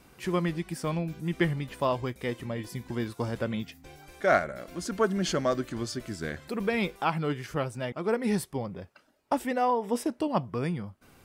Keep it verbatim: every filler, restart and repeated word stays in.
Tive a minha dicção não me permite falar Ruecat mais de cinco vezes corretamente. Cara, você pode me chamar do que você quiser. Tudo bem, Arnold Schwarzenegger. Agora me responda. Afinal, você toma banho?